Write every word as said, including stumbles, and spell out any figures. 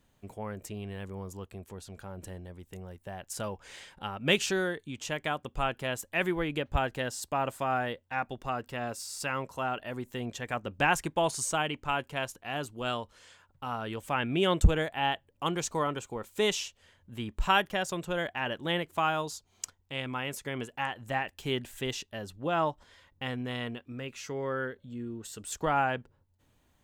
in quarantine and everyone's looking for some content and everything like that. So uh, make sure you check out the podcast everywhere you get podcasts, Spotify, Apple Podcasts, SoundCloud, everything. Check out the Basketball Society podcast as well. Uh, you'll find me on Twitter at underscore underscore fish, the podcast on Twitter at Atlantic Files, and my Instagram is at that kid fish as well. And then make sure you subscribe,